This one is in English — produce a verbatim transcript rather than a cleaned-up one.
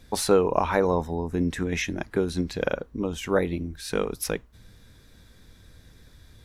also a high level of intuition that goes into most writing. So it's like